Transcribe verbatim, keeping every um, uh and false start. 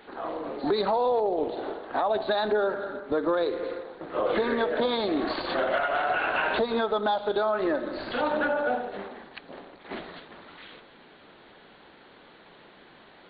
Behold, Alexander the Great, King of Kings, King of the Macedonians.